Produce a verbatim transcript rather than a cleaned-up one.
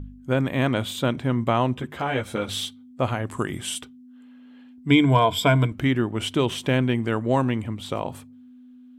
Then Annas sent him bound to Caiaphas, the high priest. Meanwhile Simon Peter was still standing there warming himself.